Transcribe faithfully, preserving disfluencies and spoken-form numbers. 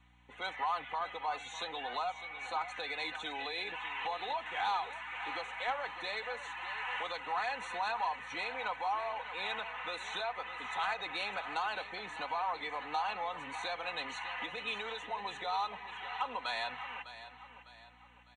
Fifth, Ron Karkovice is single to left. Sox take an eight two lead. But look out, because Eric Davis with a grand slam off Jamie Navarro in the seventh to tie the game at nine apiece. Navarro gave up nine runs in seven innings. You think he knew this one was gone? I'm the man.